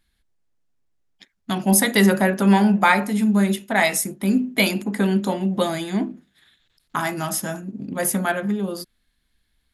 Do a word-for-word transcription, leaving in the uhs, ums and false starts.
Não, com certeza, eu quero tomar um baita de um banho de praia. Assim, tem tempo que eu não tomo banho. Ai, nossa, vai ser maravilhoso.